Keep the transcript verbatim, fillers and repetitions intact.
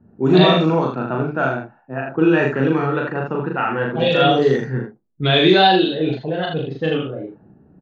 ودي برضه نقطة. طب انت كل اللي هيتكلموا هيقول لك هات سابقة اعمال، كنت بتعمل ايوه، ايه؟ ما دي بقى اللي خلاني اقبل بالسعر القليل.